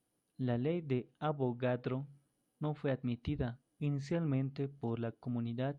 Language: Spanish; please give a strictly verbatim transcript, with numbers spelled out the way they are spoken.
La ley de Avogadro no fue admitida inicialmente por la comunidad